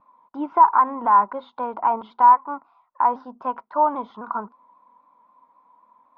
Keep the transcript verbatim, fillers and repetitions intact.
Diese Anlage stellt einen starken architektonischen Kontrast dar.